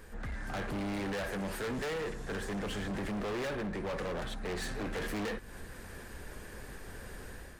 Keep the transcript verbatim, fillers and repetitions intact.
Aquí le hacemos frente trescientos sesenta y cinco días, veinticuatro horas. Es el perfil